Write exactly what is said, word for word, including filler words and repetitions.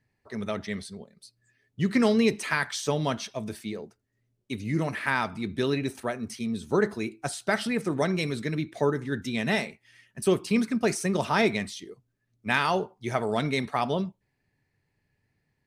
and without Jameson Williams. You can only attack so much of the field if you don't have the ability to threaten teams vertically, especially if the run game is going to be part of your D N A. And so if teams can play single high against you, now you have a run game problem.